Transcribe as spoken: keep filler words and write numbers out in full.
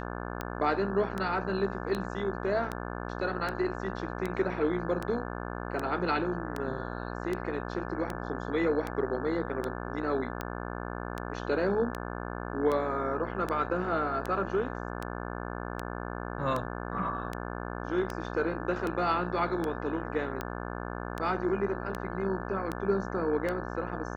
بعدين رحنا قعدنا نلف في ال سي وبتاع، اشترى من عندي ال سي تيشيرتين كده حلوين برضو، كان عامل عليهم سيل، كان التيشيرت الواحد ب خمسمية وواحد ب أربعمية، كانوا جامدين قوي، اشتراهم. ورحنا بعدها تعرف جويكس؟ اه جويكس اشتريت، دخل بقى عنده عجبه بنطلون جامد، فقعد يقول لي ده ب ألف جنيه وبتاع، قلت له يا اسطى هو جامد الصراحه بس